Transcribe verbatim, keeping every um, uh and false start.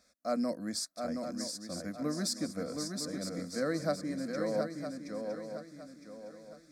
are not risk are not risk. Some people are risk averse. They're going to be very happy in a job.